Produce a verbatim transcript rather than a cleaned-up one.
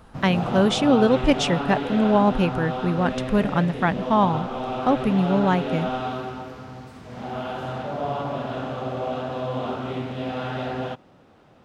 I enclose you a little picture cut from the wallpaper we want to put on the front hall, hoping you will like it.